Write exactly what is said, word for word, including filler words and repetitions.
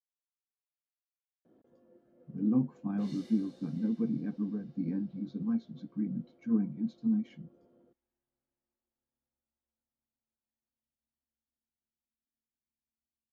The log file revealed that nobody ever read the end-user license agreement during installation.